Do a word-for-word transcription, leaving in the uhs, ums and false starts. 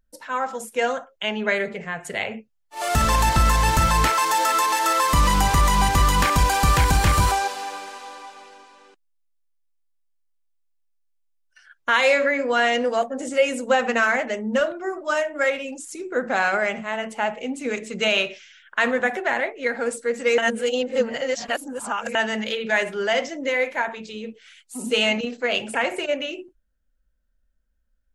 powerful skill any writer can have today. Hi, everyone. Welcome to today's webinar, the number one writing superpower and how to tap into it today. I'm Rebecca Batter, your host for today's eighty guys legendary copy chief, Sandy Franks. Hi, Sandy.